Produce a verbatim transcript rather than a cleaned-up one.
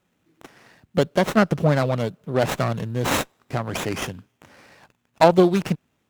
But that's not the point I want to rest on in this conversation. Although we can